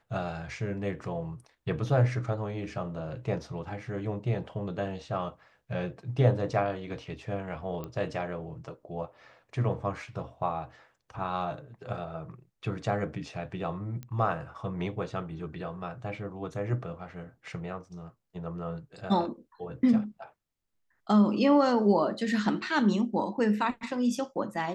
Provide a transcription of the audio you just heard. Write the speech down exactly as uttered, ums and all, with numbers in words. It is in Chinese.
呃，是那种也不算是传统意义上的电磁炉，它是用电通的，但是像呃电再加一个铁圈，然后再加热我们的锅，这种方式的话，它呃就是加热比起来比较慢，和明火相比就比较慢。但是如果在日本的话是什么样子呢？你能不能呃给嗯我讲一嗯。下？哦，因为我就是很怕明火会发生一些火灾，